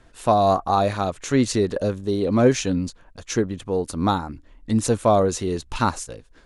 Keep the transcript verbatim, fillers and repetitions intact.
far I have treated of the emotions attributable to man, insofar as he is passive,